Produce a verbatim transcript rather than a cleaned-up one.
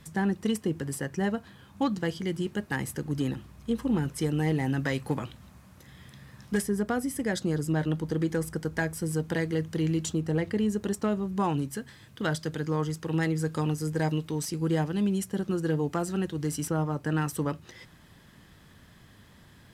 стане триста и петдесет лева от две хиляди и петнадесета година. Информация на Елена Бейкова. Да се запази сегашния размер на потребителската такса за преглед при личните лекари и за престой в болница. Това ще предложи с промени в Закона за здравното осигуряване министърът на здравеопазването Десислава Атанасова.